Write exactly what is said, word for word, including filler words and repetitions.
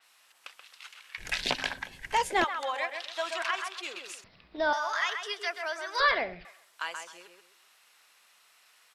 That's not water. Those are ice cubes. No, ice cubes are frozen water. Ice cube?